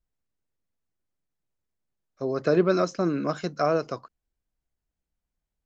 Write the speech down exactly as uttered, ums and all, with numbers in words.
هو تقريبا اصلا واخد اعلى تقييم.